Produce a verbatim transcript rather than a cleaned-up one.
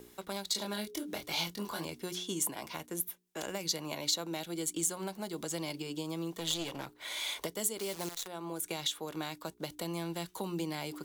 Alapanyagcsere többet tehetünk anélkül, hogy híznánk. Hát ez a legzseniálisabb, mert hogy az izomnak nagyobb az energiaigénye, mint a zsírnak. Tehát ezért érdemes olyan mozgásformákat betenni, amivel kombináljuk a